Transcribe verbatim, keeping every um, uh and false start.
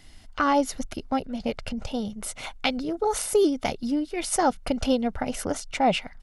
eyes with the ointment it contains, and you will see that you yourself contain a priceless treasure.